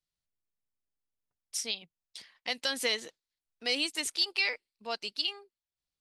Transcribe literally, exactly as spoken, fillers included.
Sí. Entonces, me dijiste skincare, botiquín.